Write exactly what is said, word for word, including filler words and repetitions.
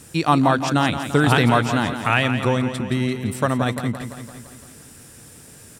On March ninth, Thursday, March ninth. I am going to be in front of my computer.